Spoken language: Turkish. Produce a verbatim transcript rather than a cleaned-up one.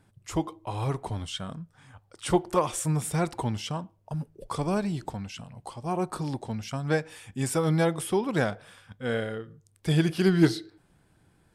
Çok ağır konuşan, çok da aslında sert konuşan ama o kadar iyi konuşan, o kadar akıllı konuşan ve insan önyargısı olur ya, e, tehlikeli bir